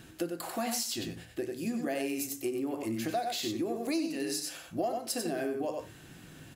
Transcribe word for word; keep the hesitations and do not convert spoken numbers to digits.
the question that you raised in your introduction. Your readers want to know what